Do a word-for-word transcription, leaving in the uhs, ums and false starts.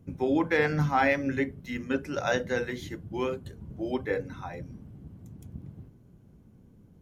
In Bodenheim liegt die mittelalterliche Burg Bodenheim.